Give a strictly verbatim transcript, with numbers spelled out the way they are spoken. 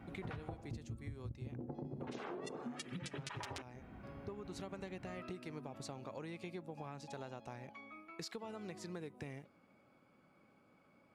क्योंकि डरे हुए पीछे छुपी हुई होती है। तो वो दूसरा बंदा कहता है ठीक है मैं वापस आऊँगा, और ये कह के वो वहाँ से चला जाता है। इसके बाद हम नेक्स्ट सीन में देखते हैं